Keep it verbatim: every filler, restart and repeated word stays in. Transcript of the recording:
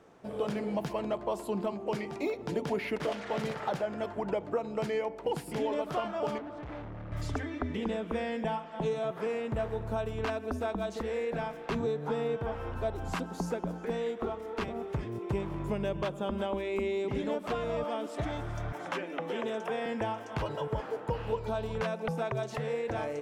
Tony mafana paso tamponi i ni kwishu tamponi adana kuda brandoni yo posi wala tamponi Dine venda, ea venda go kalila go saga sheda iwe paper, got it super saga paper Kick from the bottom now we here, we no favor street Dine venda, go kalila go saga sheda